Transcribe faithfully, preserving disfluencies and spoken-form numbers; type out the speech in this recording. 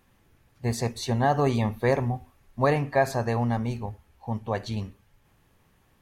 Decepcionado y enfermo, muere en casa de un amigo, junto a Jin.